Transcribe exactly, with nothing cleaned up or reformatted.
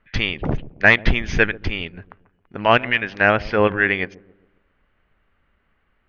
fifteenth, nineteen seventeen. The monument is now celebrating its